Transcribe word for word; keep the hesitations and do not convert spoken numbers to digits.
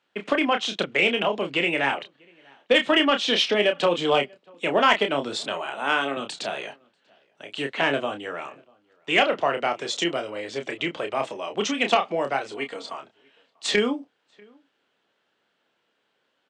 They pretty much just abandoned hope of getting it out. They pretty much just straight up told you, like, yeah, we're not getting all this snow out. I don't know what to tell you. Like, you're kind of on your own. The other part about this, too, by the way, is if they do play Buffalo, which we can talk more about as the week goes on. Two,